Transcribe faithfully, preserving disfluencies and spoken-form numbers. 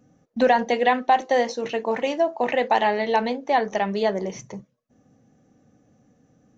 Durante gran parte de su recorrido corre paralelamente al Tranvía del Este.